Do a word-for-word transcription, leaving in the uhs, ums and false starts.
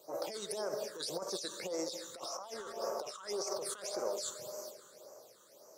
will pay them as much as it pays the higher, the highest professionals.